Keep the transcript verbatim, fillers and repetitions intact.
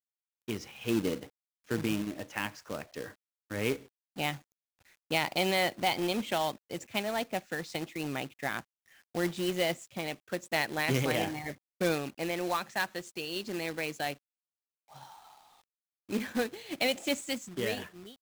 is hated for being a tax collector, right? Yeah. Yeah, and the, that nimshal, it's kind of like a first century mic drop where Jesus kind of puts that last yeah. line in there, boom, and then walks off the stage and everybody's like, whoa. You know, and it's just this great yeah. meet